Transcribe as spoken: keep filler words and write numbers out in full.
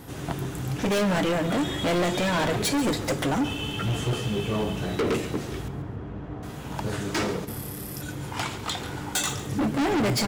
இதே மாதிரி வந்து எல்லாத்தையும் அரைச்சி எடுத்துக்கலாம். இப்போ இந்த